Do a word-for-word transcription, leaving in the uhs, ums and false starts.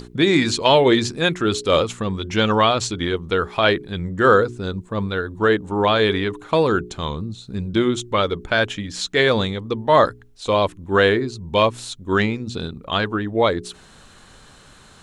These always interest us from the generosity of their height and girth and from their great variety of colored tones induced by the patchy scaling of the bark, soft grays, buffs, greens, and ivory whites.